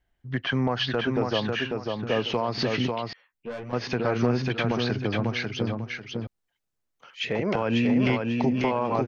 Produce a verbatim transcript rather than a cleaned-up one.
Bütün maçları bütün kazanmış. kazanmış. Şu an Sefik Real Madrid'e karşı bütün maçları kazanmış. Şey mi? Kupa, Lig, Kupa,